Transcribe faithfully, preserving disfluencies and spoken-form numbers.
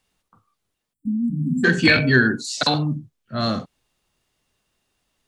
If you have your sound uh,